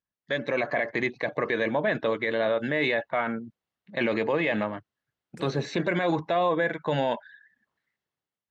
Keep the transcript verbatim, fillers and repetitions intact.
dentro de las características propias del momento, porque en la Edad Media estaban en lo que podían nomás. Entonces Claro. siempre me ha gustado ver como